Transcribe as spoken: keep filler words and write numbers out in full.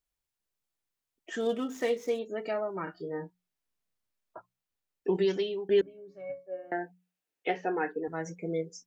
Tudo sem sair daquela máquina. O Billy, o Billy usa essa, essa máquina, basicamente.